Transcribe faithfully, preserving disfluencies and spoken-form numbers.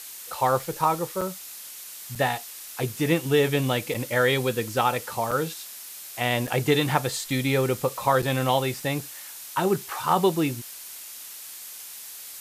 car photographer that I didn't live in like an area with exotic cars and I didn't have a studio to put cars in and all these things, I would probably